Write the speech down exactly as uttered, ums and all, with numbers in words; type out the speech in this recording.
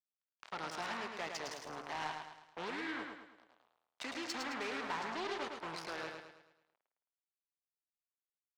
걸어서 하늘까지였습니다. 어휴, 주디 저는 매일 만보를 걷고 있어요.